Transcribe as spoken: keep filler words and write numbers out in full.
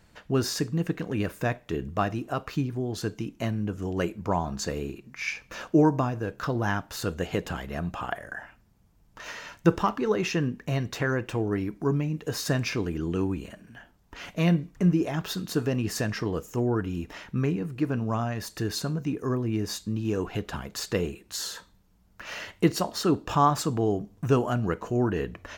was significantly affected by the upheavals at the end of the Late Bronze Age, or by the collapse of the Hittite Empire. The population and territory remained essentially Luwian, and in the absence of any central authority may have given rise to some of the earliest Neo-Hittite states. It's also possible, though unrecorded,